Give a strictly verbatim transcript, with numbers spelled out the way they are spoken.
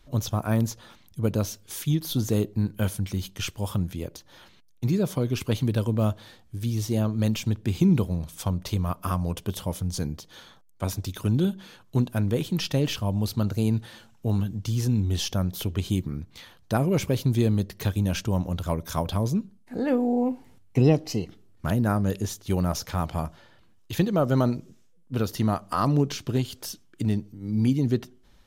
Und zwar eins, über das viel zu selten öffentlich gesprochen wird. In dieser Folge sprechen wir darüber, wie sehr Menschen mit Behinderung vom Thema Armut betroffen sind. Was sind die Gründe und an welchen Stellschrauben muss man drehen, um diesen Missstand zu beheben? Darüber sprechen wir mit Carina Sturm und Raul Krauthausen. Hallo. Grüezi. Mein Name ist Jonas Kaper. Ich finde immer, wenn man über das Thema Armut spricht, in den Medien wird